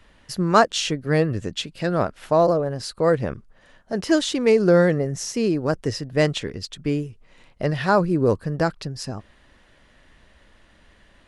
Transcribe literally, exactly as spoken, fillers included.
is much chagrined that she cannot follow and escort him, until she may learn and see what this adventure is to be, and how he will conduct himself.